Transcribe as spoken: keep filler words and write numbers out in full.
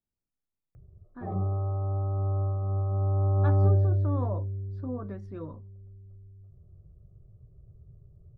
はい。あ、そうそうそう。そうですよ。